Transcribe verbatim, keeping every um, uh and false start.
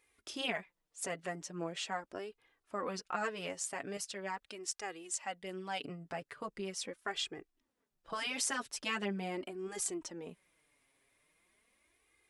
"Here," said Ventimore sharply, for it was obvious that Mister Rapkin's studies had been lightened by copious refreshment. "Pull yourself together, man, and listen to me."